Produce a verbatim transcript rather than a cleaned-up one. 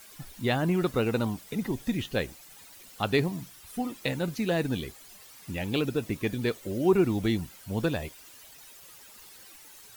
യാനിയുടെ പ്രകടനം എനിക്ക് ഒത്തിരി ഇഷ്ടായി. അദ്ദേഹം ഫുൾ എനർജിയിലായിരുന്നില്ലേ. ഞങ്ങളെടുത്ത ടിക്കറ്റിന്റെ ഓരോ രൂപയും മുതലായി.